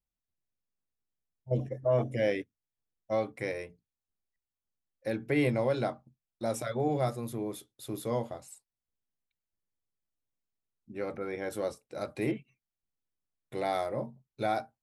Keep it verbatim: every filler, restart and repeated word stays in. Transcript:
Ok, ok, ok. El pino, ¿verdad? Las agujas son sus, sus hojas. Yo te dije eso a, a ti. Claro. La,